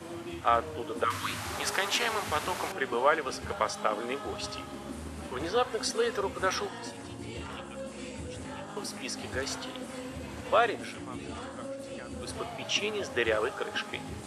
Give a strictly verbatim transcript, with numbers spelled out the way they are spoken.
а оттуда домой нескончаемым потоком прибывали высокопоставленные гости. Внезапно к Слейтеру подошел посетитель в списке гостей. Парень, сжимавший из-под печенья с дырявой крышкой.